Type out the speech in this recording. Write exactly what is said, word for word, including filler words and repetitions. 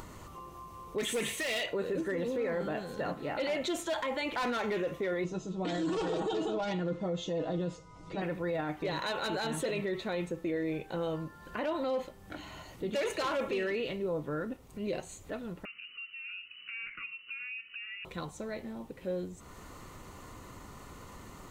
Which would fit with his greatest fear, but still, yeah. It, it just, uh, I think... I'm not good at theories. This is why I never, this is why I never post shit. I just kind of react. Yeah, I'm, I'm, I'm sitting here trying to theory. Um, I don't know if... Did There's got a theory into a verb? Yes. That was counselor right now because